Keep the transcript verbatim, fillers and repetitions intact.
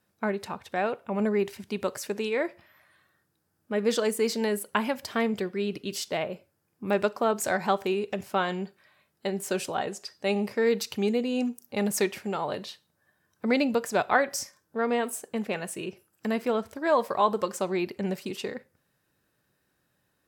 I already talked about. I want to read fifty books for the year. My visualization is I have time to read each day. My book clubs are healthy and fun and socialized. They encourage community and a search for knowledge. I'm reading books about art, romance, and fantasy, and I feel a thrill for all the books I'll read in the future.